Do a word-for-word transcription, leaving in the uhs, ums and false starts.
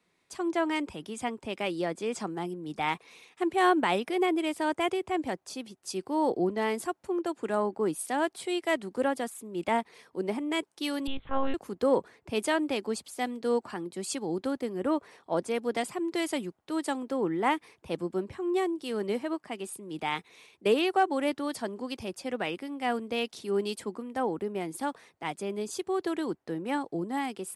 청정한 대기 상태가 이어질 전망입니다. 한편 맑은 하늘에서 따뜻한 볕이 비치고 온화한 서풍도 불어오고 있어 추위가 누그러졌습니다. 오늘 한낮 기온이 서울 구 도, 대전, 대구 십삼 도, 광주 십오 도 등으로 어제보다 삼 도에서 육 도 정도 올라 대부분 평년 기온을 회복하겠습니다. 내일과 모레도 전국이 대체로 맑은 가운데 기온이 조금 더 오르면서 낮에는 십오 도를 웃돌며 온화하겠습니다.